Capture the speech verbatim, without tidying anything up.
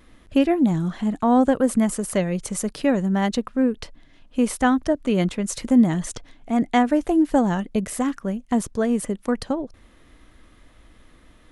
Peter now had all that was necessary to secure the magic root. He stopped up the entrance to the nest, and everything fell out exactly as Blaze had foretold.